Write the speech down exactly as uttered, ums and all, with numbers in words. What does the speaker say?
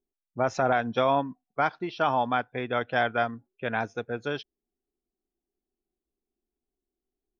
و سرانجام وقتی شهامت پیدا کردم که نزد پزشک